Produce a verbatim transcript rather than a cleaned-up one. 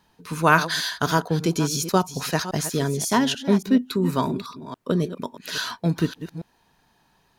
pouvoir raconter tes histoires pour faire passer un message, on peut tout vendre, honnêtement. On peut